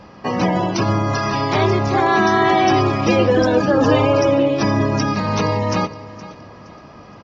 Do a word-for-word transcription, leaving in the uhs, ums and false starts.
And time giggles away.